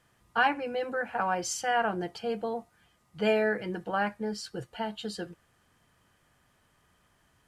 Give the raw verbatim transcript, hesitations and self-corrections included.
I remember how I sat on the table there in the blackness with patches of